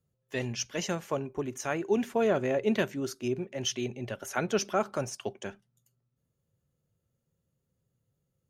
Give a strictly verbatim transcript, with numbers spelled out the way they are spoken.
Wenn Sprecher von Polizei und Feuerwehr Interviews geben, entstehen interessante Sprachkonstrukte.